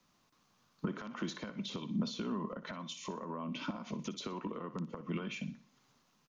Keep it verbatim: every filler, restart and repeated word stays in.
The country's capital, Maseru, accounts for around half of the total urban population.